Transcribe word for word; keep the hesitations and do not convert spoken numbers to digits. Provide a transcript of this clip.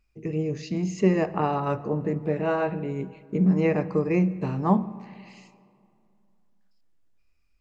riuscisse a contemperarli in maniera corretta, no?